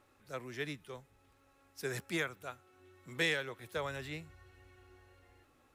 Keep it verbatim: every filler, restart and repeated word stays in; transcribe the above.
da Ruggerito, se despierta, ve a los que estaban allí